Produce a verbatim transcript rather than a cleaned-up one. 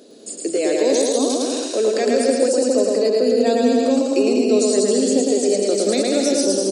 de agosto, colocando ese puesto en concreto hidráulico en doce mil setecientos metros, es un